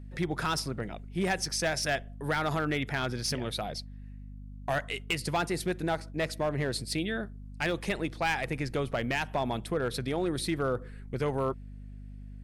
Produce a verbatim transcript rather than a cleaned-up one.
people constantly bring up. He had success at around one hundred eighty pounds at a similar yeah. size. Are, is Devontae Smith the next, next Marvin Harrison Senior? I know Kentley Platt, I think, his goes by Math Bomb on Twitter, said the only receiver with over